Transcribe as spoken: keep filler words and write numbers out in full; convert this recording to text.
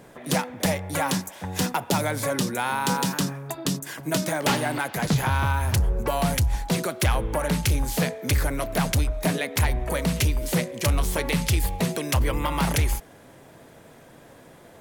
Ya, eh, ya, apaga el celular, no te vayan a callar. Voy chicoteado por el quince, mija no te agüites, le caigo en quince. Yo no soy de chiste, tu novio mamarrif.